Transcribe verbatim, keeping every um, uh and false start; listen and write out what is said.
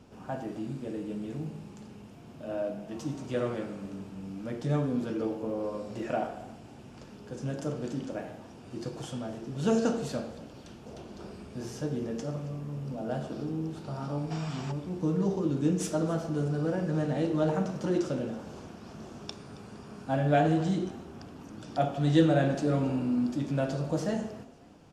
هذا دي قال يميرو بتيت جرام مكينة ويمزلوا بحرا كتنتر بتيت راي يتكسو مالتي بزاف تكسو السبي نتر ولا شو استعاروا يموتوا كله كله جنس قلما سندنا برا لما نعيد ولا حد خطر يدخلنا أنا بعد يجي أبت مجمع أنا تيرم تيتنا تتكسه